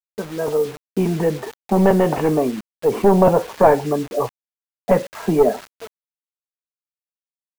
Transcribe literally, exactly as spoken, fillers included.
levels yielded hominid remains, a humorous fragment of H C F.